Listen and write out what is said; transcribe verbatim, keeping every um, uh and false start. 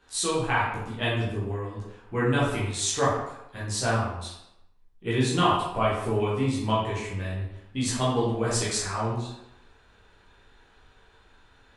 So hap at the end of the world, where nothing is struck and sounds. It is not, by Thor, these monkish men, these humbled Wessex hounds,